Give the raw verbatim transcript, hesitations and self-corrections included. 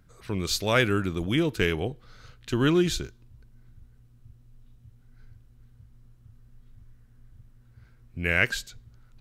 from the slider to the wheel table to release it. Next,